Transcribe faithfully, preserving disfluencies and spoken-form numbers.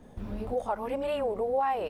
ครูขอโทษที่ไม่ได้อยู่ด้วย